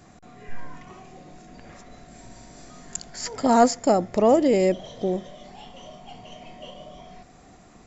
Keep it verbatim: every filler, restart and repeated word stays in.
сказка про репку